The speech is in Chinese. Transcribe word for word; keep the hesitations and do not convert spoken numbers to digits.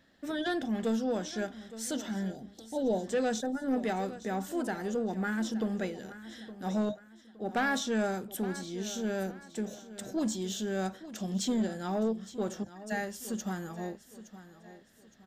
身份认同就是我是四川人，我这个身份认同比较比较复杂，就是我妈是东北人，然后我爸是祖籍是就户籍是重庆人，然后我出生在四川，然后四川然后